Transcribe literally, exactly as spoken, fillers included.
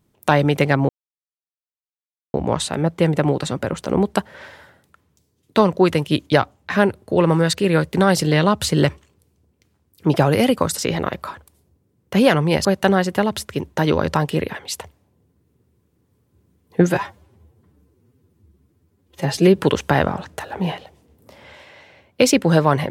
Tai mitenkään muun muassa. En mä tiedä, mitä muuta se on perustanut, mutta ton kuitenkin. Ja hän kuulemma myös kirjoitti naisille ja lapsille, mikä oli erikoista siihen aikaan. Tämä hieno mies, että naiset ja lapsetkin tajuaa jotain kirjaimista. Hyvä. Pitäisi liputuspäivä olla tällä miehellä. Esipuhe vanhemmille.